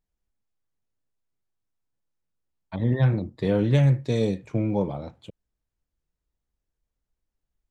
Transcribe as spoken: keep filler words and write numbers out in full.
아, 일, 이 학년 때요. 일, 이 학년 때 좋은 거 많았죠.